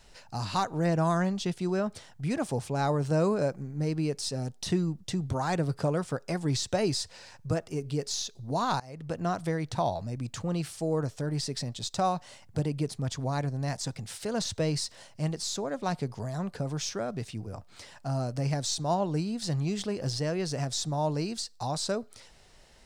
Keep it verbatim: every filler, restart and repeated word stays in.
a hot red orange, if you will. Beautiful flower, though. Uh, maybe it's uh, too too bright of a color for every space, but it gets wide, but not very tall, maybe twenty-four to thirty-six inches tall, but it gets much wider than that, so it can fill a space, and it's sort of like a ground cover shrub, if you will. Uh, they have small leaves, and usually azaleas that have small leaves also